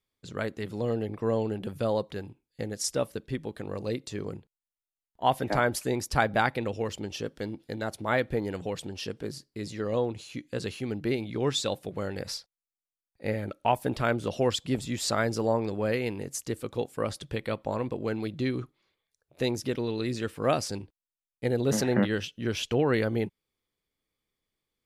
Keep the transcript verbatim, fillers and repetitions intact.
right? They've learned and grown and developed, and, and it's stuff that people can relate to. And oftentimes yeah. things tie back into horsemanship. And, and that's my opinion of horsemanship is, is your own, as a human being, your self-awareness. And oftentimes the horse gives you signs along the way, and it's difficult for us to pick up on them. But when we do, things get a little easier for us. And, and in listening mm-hmm. to your, your story, I mean,